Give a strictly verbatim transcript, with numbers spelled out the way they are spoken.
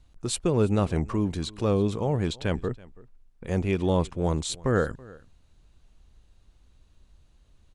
The spill had not improved his clothes or his temper, and he had lost one spur.